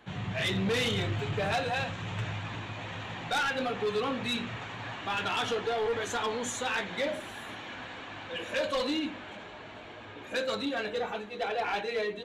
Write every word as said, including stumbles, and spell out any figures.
علميا تديها لها بعد ما الجدران دي بعد عشر دقايق وربع ساعه ونص ساعه تجف. الحيطه دي الحيطه دي انا كده حاطط ايدي عليها عاديه